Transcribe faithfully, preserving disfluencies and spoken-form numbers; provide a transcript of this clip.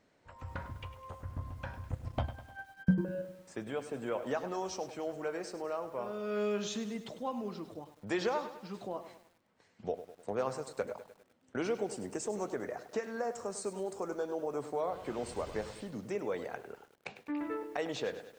C'est dur, c'est dur. Yarno, champion, vous l'avez ce mot-là ou pas? euh, J'ai les trois mots, je crois. Déjà? Je crois. Bon, on verra ça tout à l'heure. Le jeu continue. Question de vocabulaire. Quelle lettre se montre le même nombre de fois que l'on soit perfide ou déloyal? Allez, Michel.